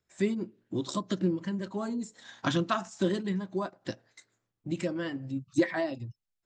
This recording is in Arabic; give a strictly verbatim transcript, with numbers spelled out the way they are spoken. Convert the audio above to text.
فين وتخطط للمكان ده كويس عشان تعرف تستغل هناك وقتك. دي كمان دي, دي حاجه.